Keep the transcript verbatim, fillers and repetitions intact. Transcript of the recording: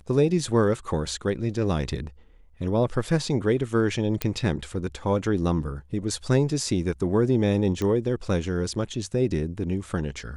The ladies were, of course, greatly delighted, and while professing great aversion and contempt for the tawdry lumber, it was plain to see that the worthy men enjoyed their pleasure as much as they did the new furniture.